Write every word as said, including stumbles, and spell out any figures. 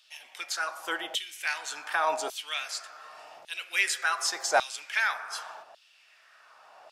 and puts out thirty-two thousand pounds of thrust, and it weighs about six thousand pounds.